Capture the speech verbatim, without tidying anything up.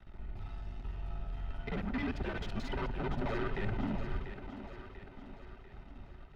Attached to